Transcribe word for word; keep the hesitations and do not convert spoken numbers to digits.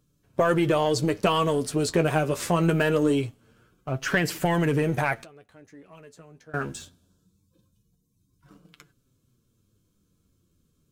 Barbie dolls, McDonald's was going to have a fundamentally uh, transformative impact on the country on its own terms.